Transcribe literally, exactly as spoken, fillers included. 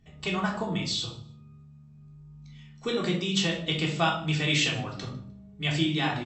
che non ha commesso. Quello che dice e che fa mi ferisce molto. Mia figlia